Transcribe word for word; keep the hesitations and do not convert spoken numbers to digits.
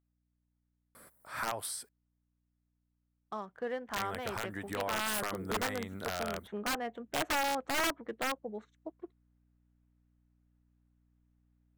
house. 어, 그런 다음에 like 이제 고기가 좀 익으면 uh, 중간에 좀 빼서 잘라보기도 하고 뭐